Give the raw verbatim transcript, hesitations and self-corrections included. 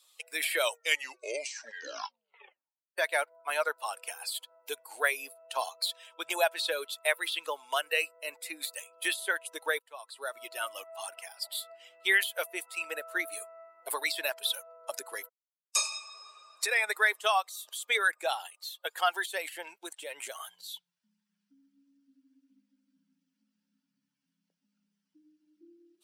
this show, and you also check out my other podcast, The Grave Talks, with new episodes every single Monday and Tuesday. Just search The Grave Talks wherever you download podcasts. Here's a fifteen-minute preview of a recent episode of The Grave. Today on The Grave Talks, Spirit Guides, a conversation with Jen Johns.